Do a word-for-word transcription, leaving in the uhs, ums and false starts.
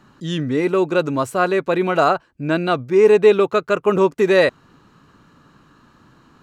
ಈ ಮೇಲೋಗ್ರದ್ ಮಸಾಲೆ ಪರಿಮಳ ನನ್ನ ಬೇರೆದೇ ಲೋಕಕ್ ಕರ್ಕೊಂಡ್ ಹೋಗ್ತಿದೆ.